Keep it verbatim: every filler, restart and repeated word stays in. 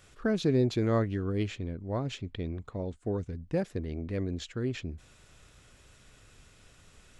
The President's inauguration at Washington called forth a deafening demonstration.